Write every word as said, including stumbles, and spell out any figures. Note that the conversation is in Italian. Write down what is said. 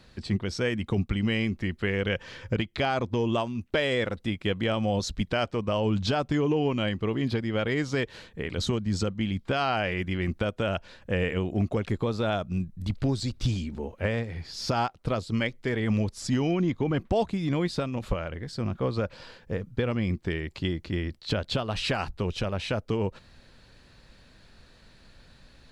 cinque sei di complimenti per Riccardo Lamperti, che abbiamo ospitato da Olgiate Olona in provincia di Varese, e la sua disabilità è diventata eh, un qualche cosa di positivo, eh? Sa trasmettere emozioni come pochi di noi sanno fare. Questa è una cosa eh, veramente che, che ci ha, ci ha lasciato ci ha lasciato